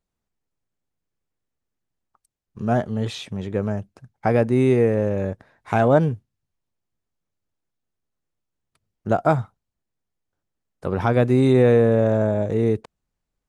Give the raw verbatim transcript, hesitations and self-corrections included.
ما مش مش جماد. حاجة دي آه، حيوان؟ لا. طب الحاجة دي آه، ايه؟